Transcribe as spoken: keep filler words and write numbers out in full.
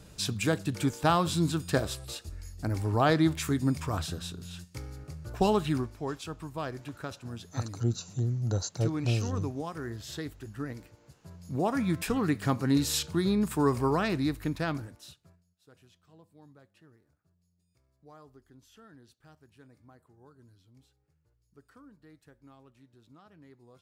subjected to thousands of tests and a variety of treatment processes. Quality reports are provided to customers annually. To ensure the water is safe to drink, water utility companies screen for a variety of contaminants, such as coliform bacteria. While the concern is pathogenic microorganisms, the current day technology does not enable us